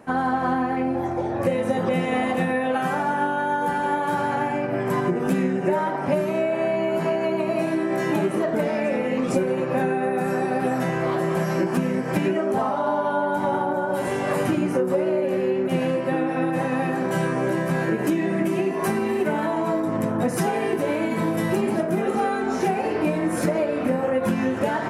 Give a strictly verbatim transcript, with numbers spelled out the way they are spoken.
There's a better life. If you got pain, he's the pain taker. If you feel lost, he's the way maker. If you need freedom or saving, he's the prison shaking savior. If you got